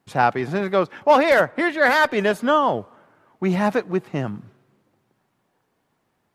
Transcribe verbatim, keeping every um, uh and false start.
happy. And it goes, well, here, here's your happiness. No, we have it with Him.